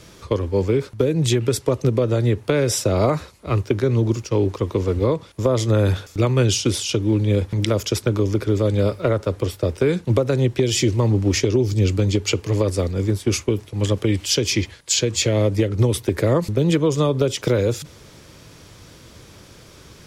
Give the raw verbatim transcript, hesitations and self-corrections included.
chorobowych będzie bezpłatne badanie P S A, antygenu gruczołu krokowego, ważne dla mężczyzn, szczególnie dla wczesnego wykrywania raka prostaty. Badanie piersi w mamobusie również będzie przeprowadzane, więc już to można powiedzieć trzeci, trzecia diagnostyka. Będzie można oddać krew.